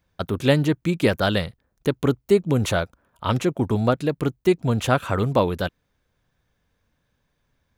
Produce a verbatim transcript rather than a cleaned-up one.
हातूंतल्यान जें पीक येतालें, तें प्रत्येक मनशाक, आमच्या कुटुंबांतल्या प्रत्येक मनशाक हाडून पावयताले.